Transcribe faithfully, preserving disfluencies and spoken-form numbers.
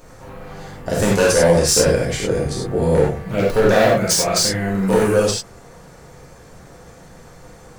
I think that's all I said, actually. I was like, whoa. I poured that, and that's the last thing I remember. Overdose.